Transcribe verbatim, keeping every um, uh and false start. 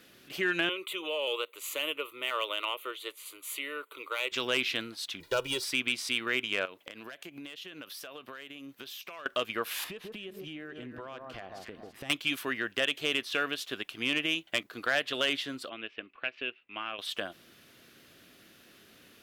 Hear known to all that the Senate of Maryland offers its sincere congratulations to W C B C Radio in recognition of celebrating the start of your fiftieth year in broadcasting. Thank you for your dedicated service to the community, and congratulations on this impressive milestone.